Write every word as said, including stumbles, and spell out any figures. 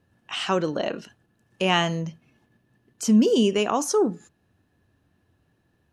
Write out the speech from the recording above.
how to live. And to me, they also